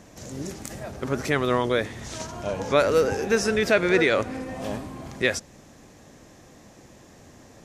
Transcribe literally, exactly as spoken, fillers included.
I put the camera the wrong way. But uh, this is a new type of video. Yes.